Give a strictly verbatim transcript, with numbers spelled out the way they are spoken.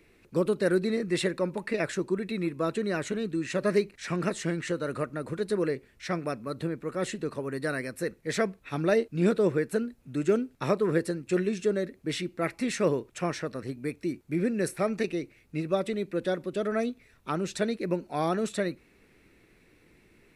গত তেরো দিনে দেশের কমপক্ষে একশো কুড়িটি নির্বাচনী আসনে দুই শতাধিক সংঘাত সহিংসতার ঘটনা ঘটেছে বলে সংবাদ মাধ্যমে প্রকাশিত খবরে জানা গেছে। এসব হামলায় নিহত হয়েছেন দুজন, আহত হয়েছেন চল্লিশ জনের বেশি প্রার্থী সহ ছ শতাধিক ব্যক্তি। বিভিন্ন স্থান থেকে নির্বাচনী প্রচার প্রচারণায় আনুষ্ঠানিক এবং অনানুষ্ঠানিক